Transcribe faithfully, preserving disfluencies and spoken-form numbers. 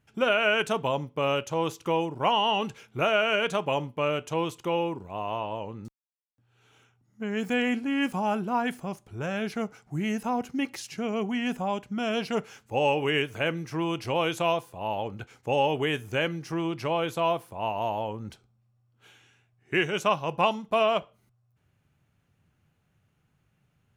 Let a bumper toast go round, let a bumper toast go round. May they live a life of pleasure, without mixture, without measure, for with them true joys are found, for with them true joys are found. Here's a bumper.